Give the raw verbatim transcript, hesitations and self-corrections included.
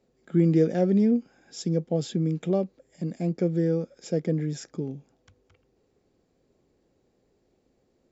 Greendale Avenue Singapore Swimming Club and Anchorvale Secondary School